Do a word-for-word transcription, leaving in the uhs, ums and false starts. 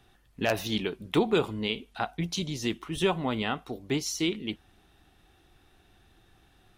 La ville d'Obernai a utilisé plusieurs moyens pour baisser les